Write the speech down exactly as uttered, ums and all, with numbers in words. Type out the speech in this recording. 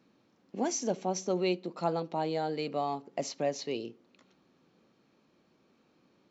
what is the fastest way to Kallang Paya Lebar Expressway